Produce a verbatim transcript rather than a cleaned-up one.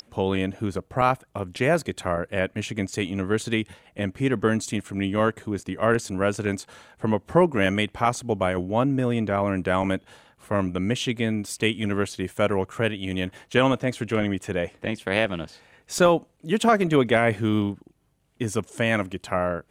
Polian, who's a prof of jazz guitar at Michigan State University, and Peter Bernstein from New York, who is the artist in residence from a program made possible by a one million dollars endowment from the Michigan State University Federal Credit Union. Gentlemen, thanks for joining me today. Thanks for having us. So you're talking to a guy who is a fan of guitar